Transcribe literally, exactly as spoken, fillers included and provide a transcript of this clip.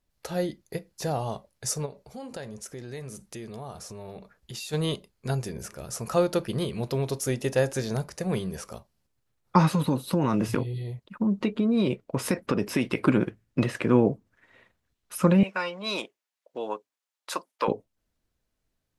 体、え、じゃあ、その本体につけるレンズっていうのは、その一緒に、なんていうんですか、その買うときにもともとついてたやつじゃなくてもいいんですか？あ、そうそう、そうなんですよ。ええ。基本的にこうセットでついてくるんですけど、それ以外に、こう、ちょっと